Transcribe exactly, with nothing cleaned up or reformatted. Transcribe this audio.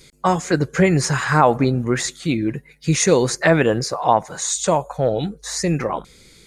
After the prince has been rescued, he shows evidence of Stockholm Syndrome.